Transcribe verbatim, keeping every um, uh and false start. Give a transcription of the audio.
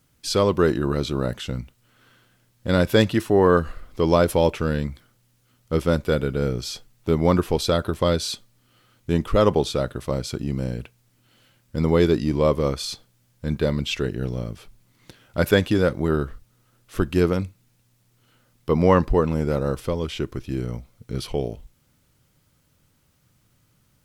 celebrate your resurrection. And I thank you for the life-altering event that it is, the wonderful sacrifice, the incredible sacrifice that you made, and the way that you love us and demonstrate your love. I thank you that we're forgiven, but more importantly, that our fellowship with you is whole.